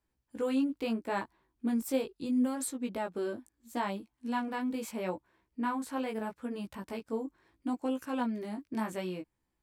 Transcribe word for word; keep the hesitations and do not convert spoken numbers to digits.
रयिं टेंकआ मोनसे इनड'र सुबिदाबो जाय लांदां दैसायाव नाव सालायग्राफोरनि थाथायखौ नकल खालामनो नाजायो।